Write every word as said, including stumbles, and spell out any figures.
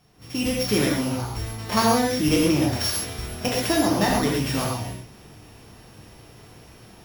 Heated steering wheel. Power heated mirrors. External memory control.